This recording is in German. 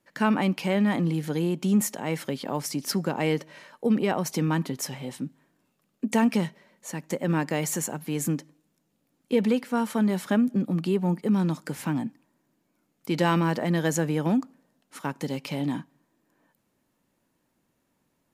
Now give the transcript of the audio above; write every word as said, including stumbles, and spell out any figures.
kam ein Kellner in Livree diensteifrig auf sie zugeeilt, um ihr aus dem Mantel zu helfen. »Danke«, sagte Emma geistesabwesend. Ihr Blick war von der fremden Umgebung immer noch gefangen. »Die Dame hat eine Reservierung?« fragte der Kellner.